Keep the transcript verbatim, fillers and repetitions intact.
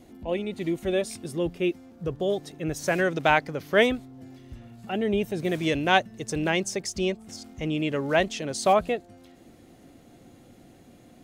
All you need to do for this is locate the bolt in the center of the back of the frame. Underneath is going to be a nut. It's a nine sixteenths, and you need a wrench and a socket.